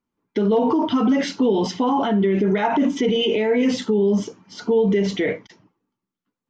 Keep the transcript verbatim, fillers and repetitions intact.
The local public schools fall under the Rapid City Area Schools school district.